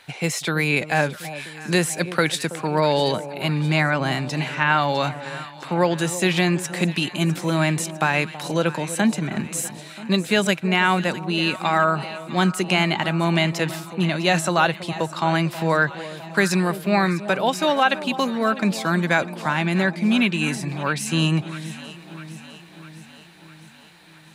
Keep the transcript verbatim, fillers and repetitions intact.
history of this approach to parole in Maryland and how parole decisions could be influenced by political sentiments. And it feels like now that we are once again at a moment of, you know, yes, a lot of people calling for prison reform, but also a lot of people who are concerned about crime in their communities and who are seeing